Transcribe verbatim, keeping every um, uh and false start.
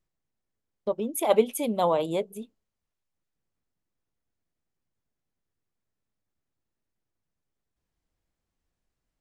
طب انتي قابلتي النوعيات دي؟